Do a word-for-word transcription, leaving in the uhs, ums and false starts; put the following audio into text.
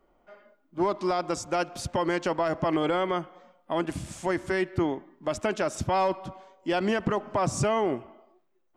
do outro lado da cidade, principalmente ao bairro Panorama, onde foi feito bastante asfalto, e a minha preocupação